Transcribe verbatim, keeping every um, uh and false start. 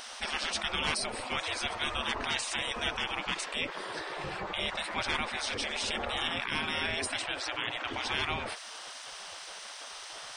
Troszeczkę do lasu wchodzi ze względu na kleszcze i inne te mróweczki i tych pożarów jest rzeczywiście mniej, ale jesteśmy wzywani do pożarów.